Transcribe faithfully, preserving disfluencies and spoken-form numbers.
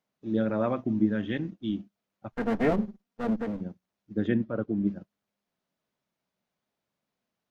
Li agradava convidar gent i, a fe de Déu, ja en tenia, de gent per a convidar.